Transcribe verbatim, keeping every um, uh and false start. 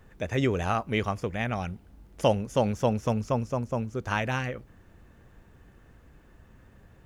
แต่ถ้าอยู่แล้วมีความสุขแน่นอนส่งส่งส่งส่งส่งส่งส่งสุดท้ายได้